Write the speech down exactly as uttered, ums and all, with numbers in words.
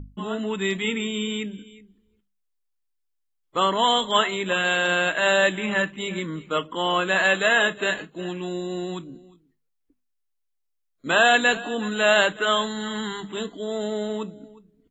مدبرين فراغ إلى آلهتهم فقال ألا تأكلون ما لكم لا تنطقون